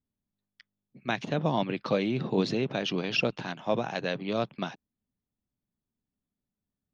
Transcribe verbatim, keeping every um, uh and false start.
مکتب آمریکایی حوزه پژوهش را تنها به ادبیات محدود